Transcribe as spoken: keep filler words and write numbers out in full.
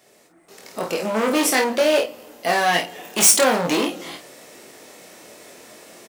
Okay, movies అంటే ఇష్టం ఉంది.